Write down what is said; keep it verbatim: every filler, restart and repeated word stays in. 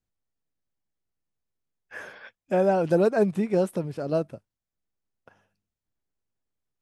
لا لا، ده الواد انتيكا يا اسطى، مش قلاطه.